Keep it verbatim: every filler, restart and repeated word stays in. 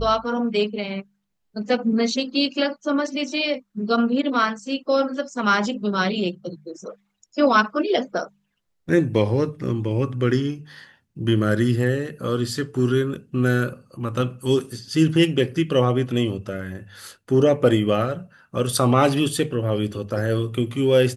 तो आप और हम देख रहे हैं, मतलब नशे की एक लत समझ लीजिए गंभीर मानसिक और मतलब सामाजिक बीमारी है एक तरीके से। क्यों, आपको नहीं लगता? नहीं, बहुत बहुत बड़ी बीमारी है। और इससे पूरे न, मतलब वो सिर्फ एक व्यक्ति प्रभावित नहीं होता है, पूरा परिवार और समाज भी उससे प्रभावित होता है, वो- क्योंकि वह इस